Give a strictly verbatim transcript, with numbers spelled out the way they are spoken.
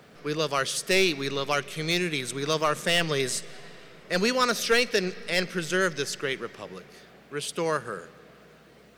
We love our state, we love our communities, we love our families, and we want to strengthen and preserve this great republic, restore her,